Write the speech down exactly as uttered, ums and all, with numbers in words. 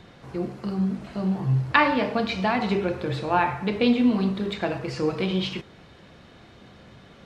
Eu amo, amo, amo. Aí, a quantidade de protetor solar depende muito de cada pessoa. Tem gente que